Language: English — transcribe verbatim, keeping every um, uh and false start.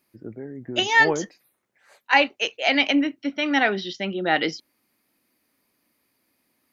It's a very good and point. I and and the, the thing that I was just thinking about is